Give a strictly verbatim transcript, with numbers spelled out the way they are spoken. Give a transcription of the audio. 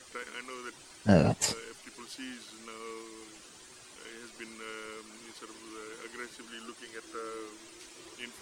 I know that Evet. uh, F C C is now uh, has been um, sort of uh, aggressively looking at uh,